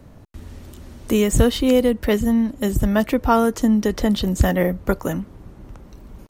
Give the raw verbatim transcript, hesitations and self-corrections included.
The associated prison is the Metropolitan Detention Center, Brooklyn.